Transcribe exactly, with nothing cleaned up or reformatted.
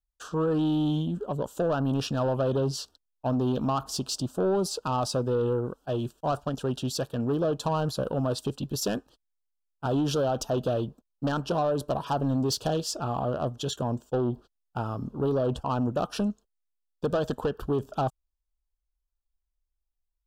three, I've got four ammunition elevators on the Mark sixty-fours, uh, so they're a five point three two second reload time, so almost fifty percent. Uh, usually I take a mount gyros, but I haven't in this case. Uh, I've just gone full um, reload time reduction. They're both equipped with uh,